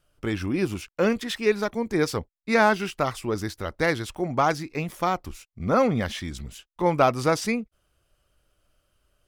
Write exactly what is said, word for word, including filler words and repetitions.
prejuízos antes que eles aconteçam e a ajustar suas estratégias com base em fatos, não em achismos. Com dados assim,